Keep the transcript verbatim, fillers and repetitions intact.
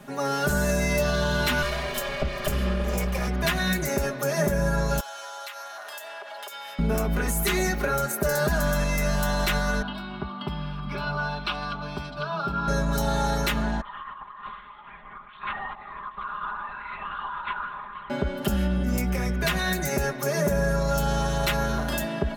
моя никогда не была. Но прости, просто я в голове выдумал. Никогда не было.